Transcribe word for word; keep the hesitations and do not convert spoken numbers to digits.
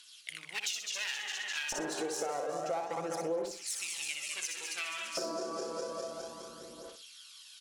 In which chat? asked Mister Salvin, dropping his voice. Speaking in physical tones.